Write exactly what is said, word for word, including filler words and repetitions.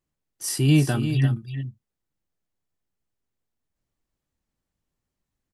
Sí, también.